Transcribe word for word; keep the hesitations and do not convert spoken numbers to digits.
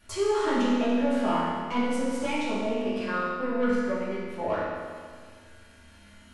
two hundred acre farm and a substantial bank account were worth going in for.